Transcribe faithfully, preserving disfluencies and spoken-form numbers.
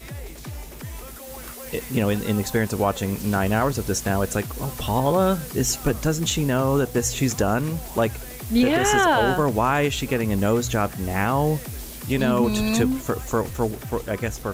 it, you know, in, in the experience of watching nine hours of this now, it's like, oh, Paula is, but doesn't she know that this she's done? Like, yeah. that this is over? Why is she getting a nose job now? You know, mm-hmm. to, to for, for, for, for, I guess, for